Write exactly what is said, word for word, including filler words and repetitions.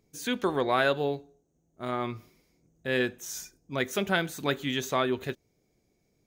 super reliable. Um, it's like sometimes, like you just saw, you'll catch